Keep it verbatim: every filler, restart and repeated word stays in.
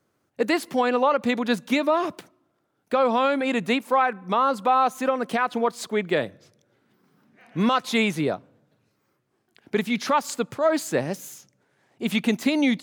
At this point, a lot of people just give up. Go home, eat a deep-fried Mars bar, sit on the couch and watch Squid Games. Much easier. But if you trust the process, if you continue